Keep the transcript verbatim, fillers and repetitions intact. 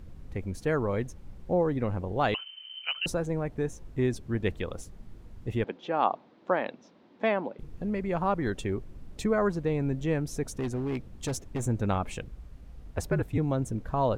taking steroids, or you don't have a life, exercising like this is ridiculous. If you have a job, friends, family, and maybe a hobby or two, two hours a day in the gym, six days a week, just isn't an option. I spent a few months in college